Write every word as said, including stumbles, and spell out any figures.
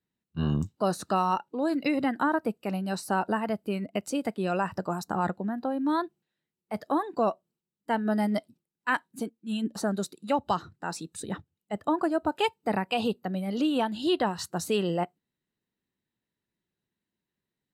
Mm. Koska luin yhden artikkelin, jossa lähdettiin, että siitäkin jo lähtökohdasta argumentoimaan, että onko tämmöinen äh, niin sanotusti jopa taas hipsuja, että onko jopa ketterä kehittäminen liian hidasta sille,